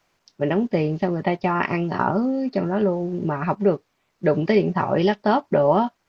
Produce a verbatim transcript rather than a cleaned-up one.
Mình đóng tiền xong người ta cho ăn ở trong đó luôn mà không được đụng tới điện thoại laptop đồ á.